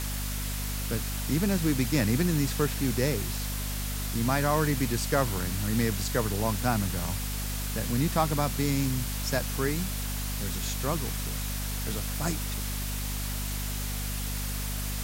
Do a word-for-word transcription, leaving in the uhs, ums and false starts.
But even as we begin, even in these first few days, you might already be discovering, or you may have discovered a long time ago, that when you talk about being set free, there's a struggle to it. There's a fight to it.